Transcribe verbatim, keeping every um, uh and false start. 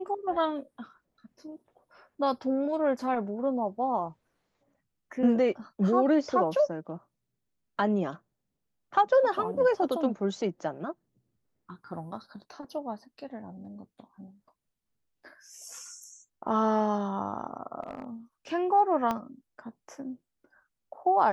거랑 같은 나 동물을 잘 모르나 봐. 그 근데 모를 수가 타조? 없어 이거. 아니야. 타조는 타조 한국에서도 좀 볼 수 있지 않나? 아 그런가? 그래 타조가 새끼를 낳는 것도 아닌가. 아 캥거루랑 같은 코알.